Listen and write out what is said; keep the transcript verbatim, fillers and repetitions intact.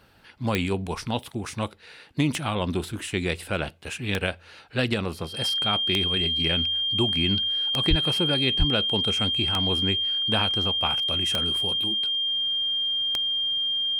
Mai jobbos nackósnak nincs állandó szüksége egy felettes énre, legyen az az es ká pé vagy egy ilyen Dugin, akinek a szövegét nem lehet pontosan kihámozni, de hát ez a párttal is előfordult.